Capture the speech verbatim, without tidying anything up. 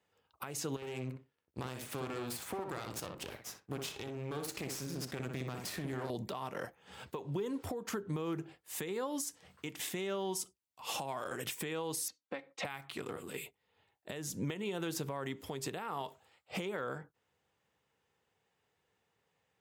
isolating my photo's foreground subject, which in most cases is going to be my two-year-old daughter. But when portrait mode fails, it fails hard. It fails spectacularly. As many others have already pointed out, hair